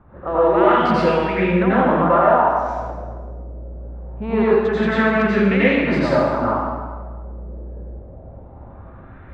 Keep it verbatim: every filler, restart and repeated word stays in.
allowed himself to be known by us. He is determined to make himself known.